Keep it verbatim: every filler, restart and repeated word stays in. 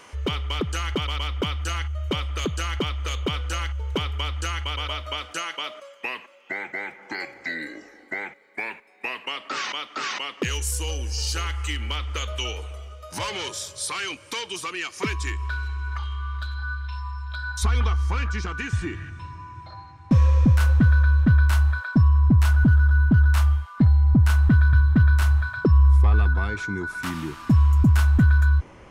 Eu sou o Jaque Matador. Vamos, saiam todos da minha frente. Saiam da frente, já disse. Fala baixo, meu filho.